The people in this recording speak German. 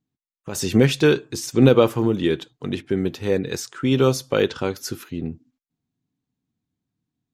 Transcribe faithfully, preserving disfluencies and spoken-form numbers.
Was ich möchte, ist wunderbar formuliert, und ich bin mit Herrn Esquiros Beitrag zufrieden.